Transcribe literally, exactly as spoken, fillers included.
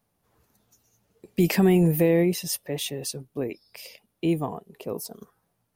Becoming very suspicious of Blake, Avon kills him.